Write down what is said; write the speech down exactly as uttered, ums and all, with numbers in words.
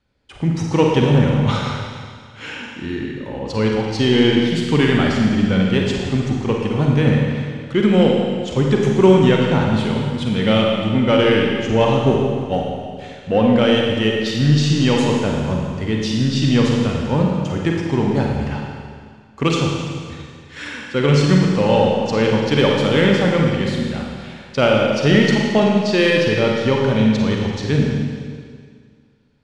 조금 부끄럽긴 하네요. 이 어 저의 덕질 히스토리를 말씀드린다는 게 조금 부끄럽기도 한데 그래도 뭐 절대 부끄러운 이야기가 아니죠. 그래서 내가 누군가를 좋아하고 어 뭔가에 되게 진심이었었다는 건 되게 진심이었었다는 건 절대 부끄러운 게 아닙니다. 그렇죠? 자, 그럼 지금부터 저의 덕질의 역사를 설명드리겠습니다. 자, 제일 첫 번째 제가 기억하는 저의 덕질은